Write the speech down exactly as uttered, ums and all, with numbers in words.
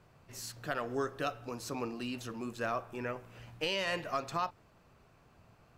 It's kind of worked up when someone leaves or moves out, you know. And on top